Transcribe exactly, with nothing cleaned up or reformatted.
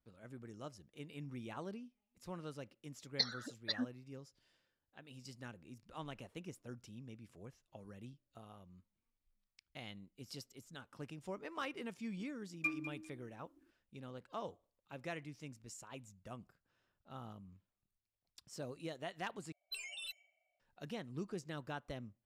Everybody loves him. In in reality, it's one of those like Instagram versus reality deals. I mean, he's just not. A, he's on like I think his third team, maybe fourth already. Um, and it's just it's not clicking for him. It might in a few years. He he might figure it out. You know, like oh, I've got to do things besides dunk. Um, so yeah, that that was a, again. Luka's now got them